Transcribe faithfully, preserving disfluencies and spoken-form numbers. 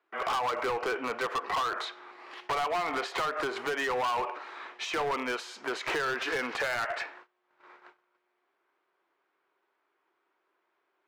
how I built it in the different parts. But I wanted to start this video out showing this, this carriage intact.